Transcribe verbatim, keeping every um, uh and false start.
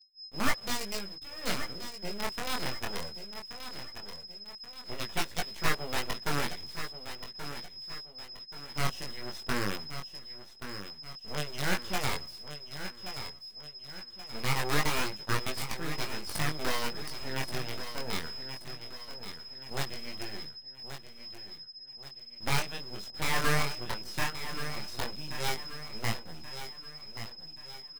What do you do in your family career? When your kids get in trouble when they're thirty, how should you respond? When your kids, when they're already are mistreated in some way that's irritating failure, what do you do? David was powerful and sensitive, and so he did nothing.